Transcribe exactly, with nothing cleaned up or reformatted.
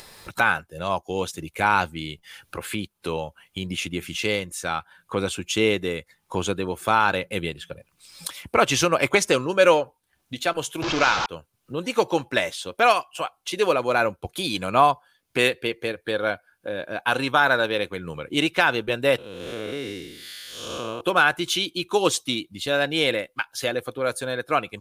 importante, no? Costi, ricavi, profitto, indici di efficienza, cosa succede, cosa devo fare e via discorrendo. Però ci sono, e questo è un numero, diciamo, strutturato, non dico complesso, però insomma, ci devo lavorare un pochino, no? Per, per, per, per eh, arrivare ad avere quel numero. I ricavi, abbiamo detto, automatici, i costi, diceva Daniele, ma se alle fatturazioni elettroniche